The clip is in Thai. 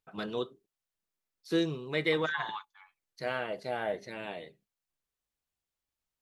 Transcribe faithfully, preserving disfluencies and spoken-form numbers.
มนุษย์ซึ่งไม่ได้ว่าใช่ใช่ใช่